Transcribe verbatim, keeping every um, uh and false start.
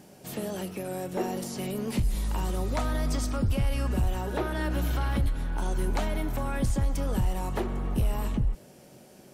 Feel like you're about to sink. I don't wanna just forget you, but I wanna be fine. I'll be waiting for a sign to light up, yeah.